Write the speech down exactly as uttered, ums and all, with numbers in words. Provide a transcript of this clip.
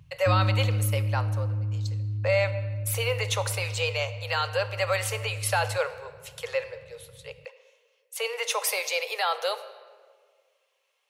Devam edelim mi sevgili Anlatamadım dinleyicilerim? Ee, senin de çok seveceğine inandığım, bir de böyle seni de yükseltiyorum bu fikirlerimle biliyorsun sürekli. Senin de çok seveceğine inandığım